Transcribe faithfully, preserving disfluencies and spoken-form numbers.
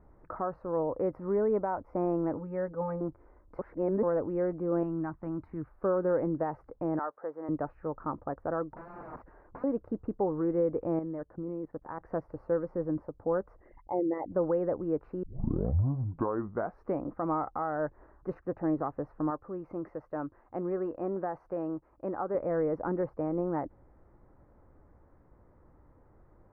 carceral. It's really about saying that we are going to or that we are doing nothing to further invest in our prison industrial complex, that our goal is really to keep people rooted in their communities with access to services and supports, and that the way that we achieve divesting from our, our district attorney's office, from our policing system, and really investing in other areas, understanding that